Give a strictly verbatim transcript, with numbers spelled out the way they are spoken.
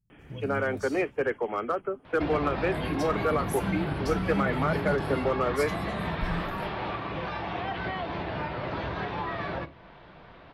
Vaccinarea încă nu este recomandată. Se îmbolnăvesc și mor de la copii cu vârste mai mari care se îmbolnăvesc